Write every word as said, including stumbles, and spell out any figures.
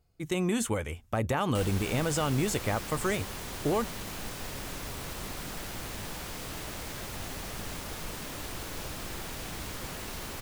Everything newsworthy by downloading the Amazon Music app for free. Or